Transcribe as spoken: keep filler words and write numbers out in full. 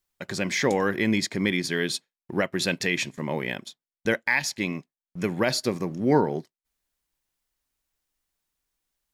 because I'm sure in these committees there is representation from O E Ms. They're asking the rest of the world